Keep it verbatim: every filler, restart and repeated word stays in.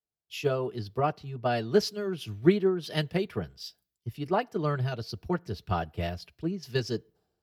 Show is brought to you by listeners, readers, and patrons. If you'd like to learn how to support this podcast, please visit